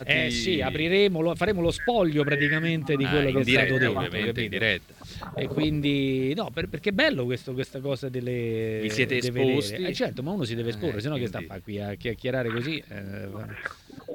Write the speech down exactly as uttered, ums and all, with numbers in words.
Eh sì, apriremo, lo, faremo lo spoglio praticamente di quello ah, che è diretta, stato detto, ovviamente in diretta. E quindi no, per, perché è bello questo, questa cosa delle vi siete esposti? Eh, certo, ma uno si deve esporre, eh, sennò quindi... che sta a fare qui a chiacchierare così. Eh,